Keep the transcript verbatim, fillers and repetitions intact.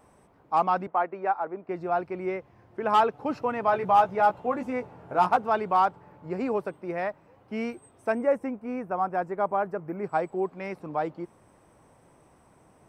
आम आदमी पार्टी या अरविंद केजरीवाल के लिए फिलहाल खुश होने वाली बात या थोड़ी सी राहत वाली बात यही हो सकती है कि संजय सिंह की जमानत याचिका पर जब दिल्ली हाई कोर्ट ने सुनवाई की